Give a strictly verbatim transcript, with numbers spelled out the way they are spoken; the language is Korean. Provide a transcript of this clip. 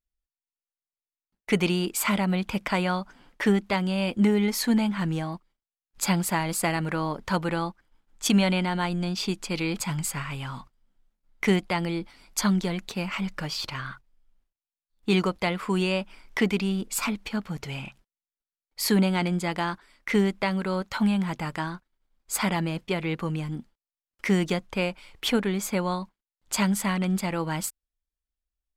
그들이 사람을 택하여 그 땅에 늘 순행하며 장사할 사람으로 더불어 지면에 남아있는 시체를 장사하여 그 땅을 정결케 할 것이라. 일곱 달 후에 그들이 살펴보되 순행하는 자가 그 땅으로 통행하다가 사람의 뼈를 보면 그 곁에 표를 세워 장사하는 자로 왔으니